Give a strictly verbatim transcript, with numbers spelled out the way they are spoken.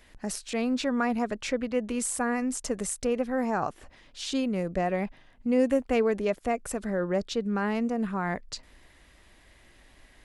A stranger might have attributed these signs to the state of her health. She knew better, knew that they were the effects of her wretched mind and heart.